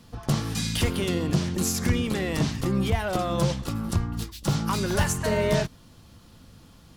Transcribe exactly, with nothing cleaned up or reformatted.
Kicking and screaming in yellow on the last day of